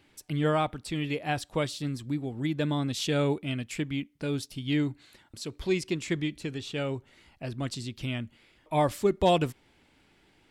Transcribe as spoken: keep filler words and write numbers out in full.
and your opportunity to ask questions. We will read them on the show and attribute those to you. So please contribute to the show as much as you can. Our football div-